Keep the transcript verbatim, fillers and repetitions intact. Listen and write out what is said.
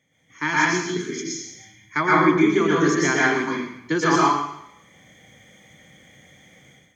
has decreased. However, we do know that this data point does